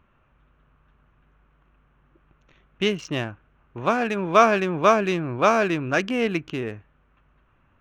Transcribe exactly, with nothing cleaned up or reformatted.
Песня: валим, валим, валим, валим на гелике.